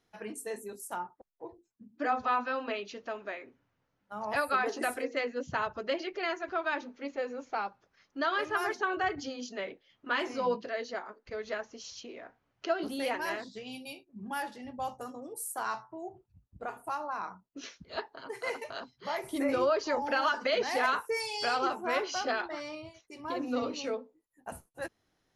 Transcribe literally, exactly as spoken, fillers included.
Princesa e o Sapo. Provavelmente também. Nossa, eu gosto da Princesa e o Sapo. Desde criança que eu gosto de Princesa e o Sapo. Não essa imagina... versão da Disney, mas Sim. outra já, que eu já assistia. Que eu Você lia, imagine, né? Imagine botando um sapo pra falar. Vai que nojo, como, pra ela beijar. Né? Sim, pra ela beijar. Imagine. Que nojo. As